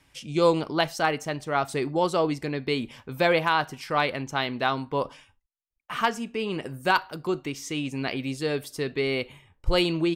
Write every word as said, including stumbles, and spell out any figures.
young left-sided centre-half, so it was always going to be very hard to try and tie him down. But has he been that good this season that he deserves to be playing week